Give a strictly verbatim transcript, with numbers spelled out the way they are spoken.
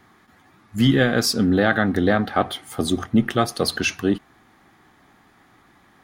Wie er es im Lehrgang gelernt hat, versucht Niklas das Gespräch